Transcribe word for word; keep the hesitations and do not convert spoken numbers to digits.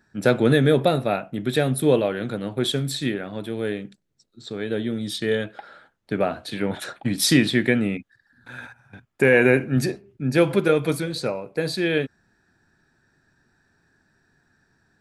你在国内没有办法，你不这样做，老人可能会生气，然后就会所谓的用一些，对吧？这种语气去跟你，对对，你就你就不得不遵守。但是